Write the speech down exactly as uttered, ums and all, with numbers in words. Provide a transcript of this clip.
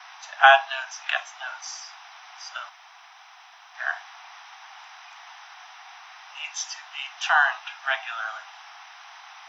to add nodes and get nodes. So here needs to be turned regularly.